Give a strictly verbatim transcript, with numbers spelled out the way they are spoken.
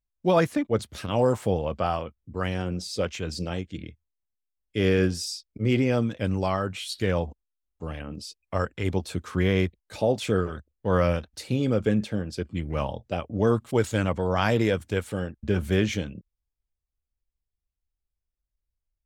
Well, I think what's powerful about brands such as Nike is medium and large scale brands are able to create culture or a team of interns, if you will, that work within a variety of different divisions